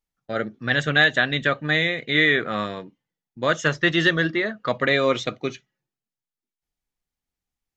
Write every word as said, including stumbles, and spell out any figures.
और मैंने सुना है चांदनी चौक में ये अ, बहुत सस्ती चीजें मिलती है, कपड़े और सब कुछ।